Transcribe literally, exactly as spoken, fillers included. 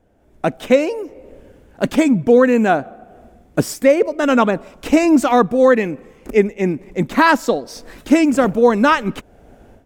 A king? A king born in a, a stable? No, no, no, man. Kings are born in, in, in, in castles. Kings are born not in